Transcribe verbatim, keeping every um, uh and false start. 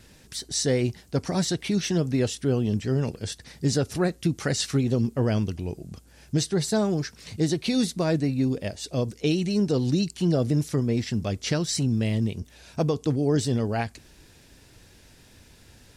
say the prosecution of the Australian journalist is a threat to press freedom around the globe. Mister Assange is accused by the U S of aiding the leaking of information by Chelsea Manning about the wars in Iraq.